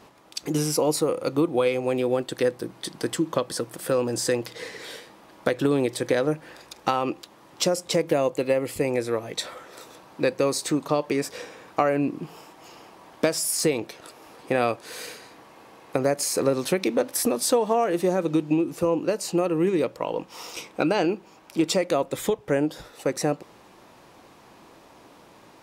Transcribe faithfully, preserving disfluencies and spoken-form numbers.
This is also a good way when you want to get the, the two copies of the film in sync by gluing it together. Um, just check out that everything is right, that those two copies are in best sync, you know. And that's a little tricky, but it's not so hard. If you have a good film, that's not really a problem. And then you check out the footprint, for example.